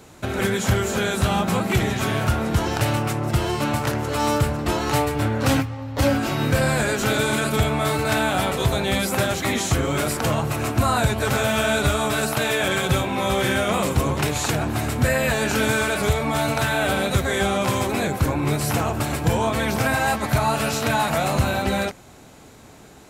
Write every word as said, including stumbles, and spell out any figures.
Відчувши запах їжі, рятуй мене, плутані стежки, що я склав. Маю тебе довести до моєго вогнища. Біжи, рятуй мене, доки я вогником не став. Поміж дерев покаже шлях, але не